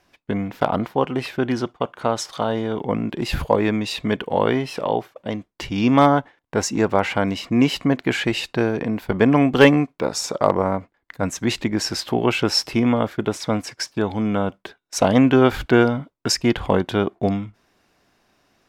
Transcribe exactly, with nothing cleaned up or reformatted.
Ich bin verantwortlich für diese Podcast-Reihe und ich freue mich mit euch auf ein Thema, das ihr wahrscheinlich nicht mit Geschichte in Verbindung bringt, das aber ganz wichtiges historisches Thema für das zwanzigste Jahrhundert sein dürfte. Es geht heute um